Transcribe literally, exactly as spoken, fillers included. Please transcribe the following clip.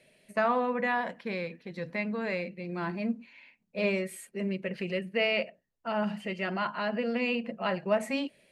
Esta obra que, que yo tengo de, de imagen es, en mi perfil es de, ah, se llama Adelaide, algo así.